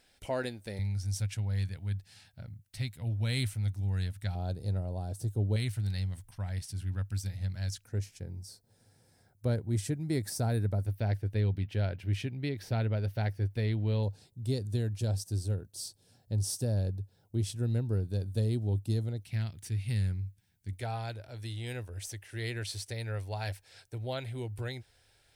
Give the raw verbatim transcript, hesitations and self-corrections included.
pardon things in such a way that would um, take away from the glory of God in our lives, take away from the name of Christ as we represent him as Christians. But we shouldn't be excited about the fact that they will be judged. We shouldn't be excited by the fact that they will get their just deserts. Instead, we should remember that they will give an account to him, the God of the universe, the creator, sustainer of life, the one who will bring